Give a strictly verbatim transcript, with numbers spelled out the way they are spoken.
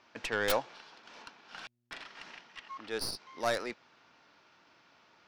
material and just lightly